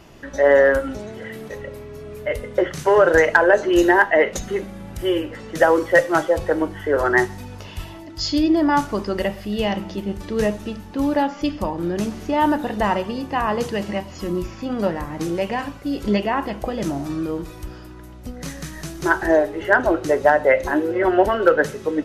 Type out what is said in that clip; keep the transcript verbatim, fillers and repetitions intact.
eh, esporre alla Gina eh, ti, ti, ti dà un cer- una certa emozione. Cinema, fotografia, architettura e pittura si fondono insieme per dare vita alle tue creazioni singolari legati, legate a quale mondo? Ma eh, diciamo legate al mio mondo, perché come